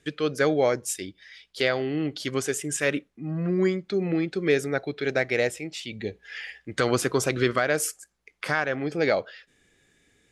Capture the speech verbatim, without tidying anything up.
de todos é o Odyssey, que é um que você se insere muito, muito mesmo na cultura da Grécia Antiga. Então você consegue ver várias... Cara, é muito legal.